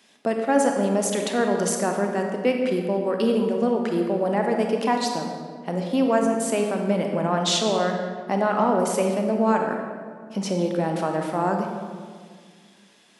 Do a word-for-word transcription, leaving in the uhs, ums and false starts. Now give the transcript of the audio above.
But presently Mister Turtle discovered that the big people were eating the little people whenever they could catch them, and that he wasn't safe a minute when on shore, and not always safe in the water, continued Grandfather Frog.